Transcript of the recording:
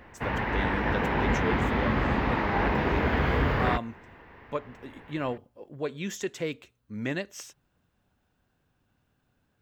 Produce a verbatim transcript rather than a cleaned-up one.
That's what they that's what they trade for. Um, but you know what used to take minutes